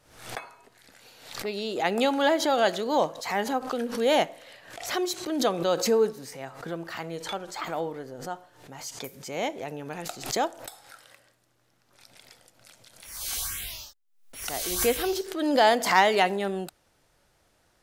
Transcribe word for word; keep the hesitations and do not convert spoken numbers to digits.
이 양념을 하셔가지고 잘 섞은 후에 삼십 분 정도 재워두세요. 그럼 간이 서로 잘 어우러져서 맛있게 이제 양념을 할 수 있죠. 자, 이렇게 삼십 분간 잘 양념